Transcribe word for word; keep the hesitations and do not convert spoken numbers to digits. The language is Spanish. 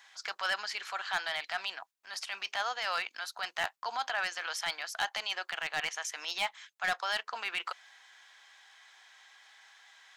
que podemos ir forjando en el camino. Nuestro invitado de hoy nos cuenta cómo a través de los años ha tenido que regar esa semilla para poder convivir con